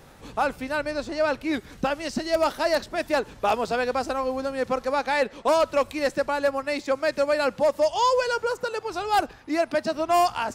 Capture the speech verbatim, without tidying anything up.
Al final Medo se lleva el kill. También se lleva Hayak Special. Vamos a ver qué pasa en Wildomir porque va a caer. Otro kill este para Lemon Nation. Metro va a ir al pozo. ¡Oh! El aplasta le puede salvar. Y el pechazo no.